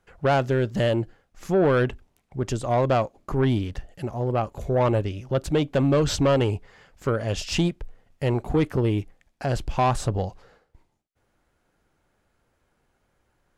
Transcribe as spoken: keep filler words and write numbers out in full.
rather than Ford, which is all about greed and all about quantity. Let's make the most money for as cheap and quickly as possible.